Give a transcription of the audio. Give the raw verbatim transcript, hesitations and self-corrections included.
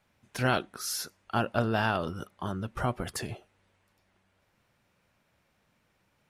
Drugs are allowed on the property.